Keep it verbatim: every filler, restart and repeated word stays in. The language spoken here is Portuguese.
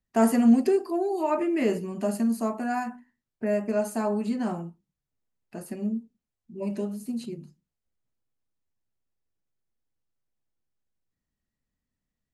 Tá sendo muito como um hobby mesmo, não tá sendo só pra, pra- pela saúde, não. Tá sendo bom em todos os sentidos.